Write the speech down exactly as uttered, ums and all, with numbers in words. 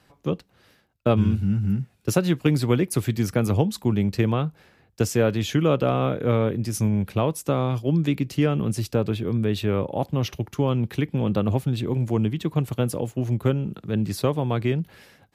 wird. Ähm, mhm. Das hatte ich übrigens überlegt, so für dieses ganze Homeschooling-Thema, dass ja die Schüler da äh, in diesen Clouds da rumvegetieren und sich da durch irgendwelche Ordnerstrukturen klicken und dann hoffentlich irgendwo eine Videokonferenz aufrufen können, wenn die Server mal gehen.